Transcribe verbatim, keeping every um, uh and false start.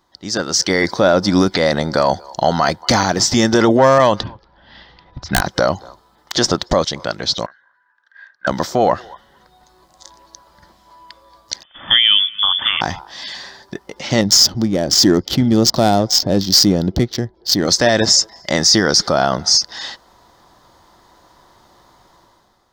These are the scary clouds you look at and go, oh my god, it's the end of the world. It's not though, just an approaching thunderstorm. Number four. Hence, we got cirrocumulus clouds, as you see on the picture, cirrostratus, and cirrus clouds.